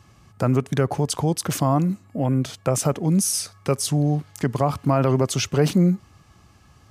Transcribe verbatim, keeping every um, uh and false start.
Dann wird wieder kurz, kurz gefahren und das hat uns dazu gebracht, mal darüber zu sprechen,